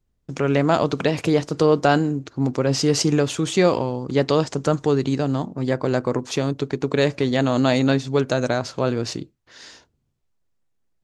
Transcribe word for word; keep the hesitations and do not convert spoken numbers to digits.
el problema? ¿O tú crees que ya está todo tan, como por así decirlo, sucio, o ya todo está tan podrido, ¿no? O ya con la corrupción, tú que tú crees que ya no, no hay, no hay vuelta atrás o algo así.